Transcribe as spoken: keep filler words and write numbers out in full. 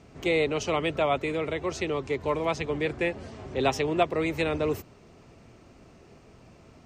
que no solamente ha batido el récord, sino que Córdoba se convierte en la segunda provincia en Andalucía